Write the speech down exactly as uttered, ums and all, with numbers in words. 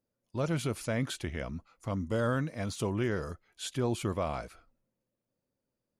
Letters of thanks to him from Bern and Solir still survive.